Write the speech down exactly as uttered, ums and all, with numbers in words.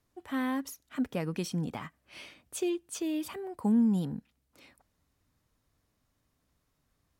Pops 함께하고 계십니다. 칠칠삼공님